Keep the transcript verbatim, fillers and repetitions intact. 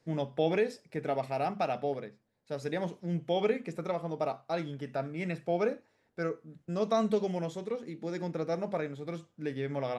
unos pobres que trabajarán para pobres. O sea, seríamos un pobre que está trabajando para alguien que también es pobre, pero no tanto como nosotros y puede contratarnos para que nosotros le llevemos la